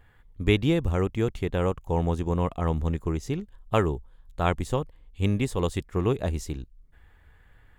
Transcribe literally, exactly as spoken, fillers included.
বেদীয়ে ভাৰতীয় থিয়েটাৰত কৰ্মজীৱনৰ আৰম্ভণি কৰিছিল আৰু তাৰ পিছত হিন্দী চলচ্চিত্ৰলৈ আহিছিল।